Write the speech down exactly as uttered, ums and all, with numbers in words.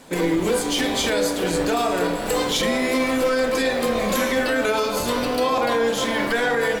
He was Chichester's daughter. She went in to get rid of some water. She buried